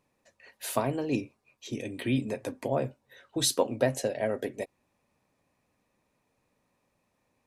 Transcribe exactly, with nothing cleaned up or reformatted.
Finally, he agreed that the boy, who spoke better Arabic than